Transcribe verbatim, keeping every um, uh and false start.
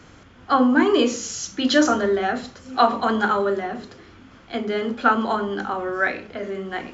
Oh, mine is peaches on the left of on our left and then plum on our right as in like